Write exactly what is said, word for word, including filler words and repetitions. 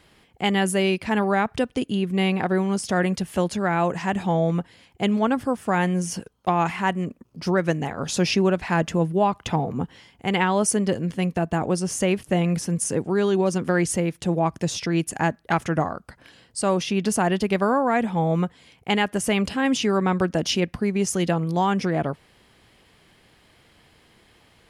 And as they kind of wrapped up the evening, everyone was starting to filter out, head home. And one of her friends uh, hadn't driven there, so she would have had to have walked home. And Allison didn't think that that was a safe thing, since it really wasn't very safe to walk the streets at after dark. So she decided to give her a ride home. And at the same time, she remembered that she had previously done laundry at her